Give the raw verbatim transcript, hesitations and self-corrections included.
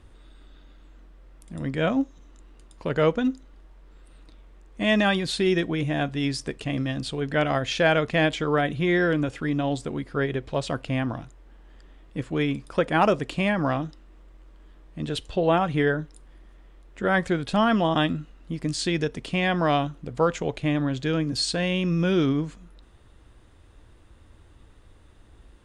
There we go. Click open. And now you see that we have these that came in. So we've got our shadow catcher right here and the three nulls that we created plus our camera. If we click out of the camera and just pull out here, drag through the timeline, you can see that the camera, the virtual camera, is doing the same move